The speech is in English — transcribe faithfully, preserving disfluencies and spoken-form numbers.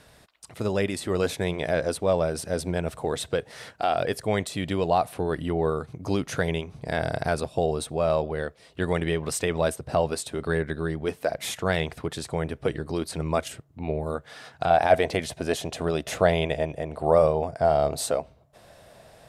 for the ladies who are listening, as well as as men, of course, but uh, it's going to do a lot for your glute training uh, as a whole as well, where you're going to be able to stabilize the pelvis to a greater degree with that strength, which is going to put your glutes in a much more uh, advantageous position to really train and, and grow. Um, so